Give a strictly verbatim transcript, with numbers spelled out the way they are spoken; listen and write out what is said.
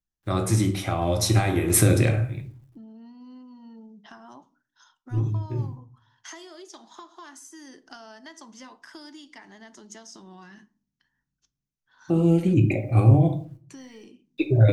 然后自己调其他颜色这样。嗯，好。然嗯，对。后还有一种画画是呃那种比较有颗粒感的那种叫什么啊？颗粒感哦。对。